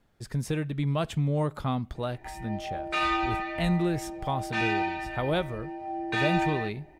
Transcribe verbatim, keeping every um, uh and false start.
is considered to be much more complex than chess, with endless possibilities. However, eventually,